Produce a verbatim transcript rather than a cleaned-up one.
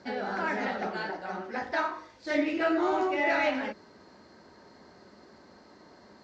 Celui que mange,